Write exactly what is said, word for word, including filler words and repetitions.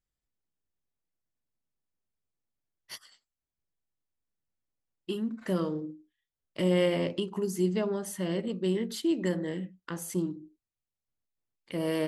Então, é, inclusive é uma série bem antiga, né? Assim,